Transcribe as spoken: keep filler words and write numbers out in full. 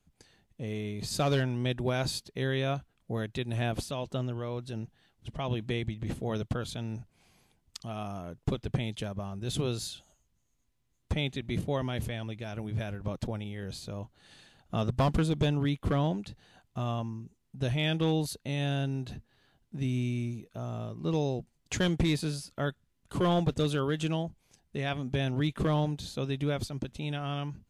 a southern Midwest area where it didn't have salt on the roads and was probably babied before the person uh, put the paint job on. This was painted before my family got it. We've had it about twenty years. So uh, the bumpers have been re-chromed. Um, the handles and the uh, little trim pieces are chrome, but those are original. They haven't been re-chromed, so they do have some patina on them.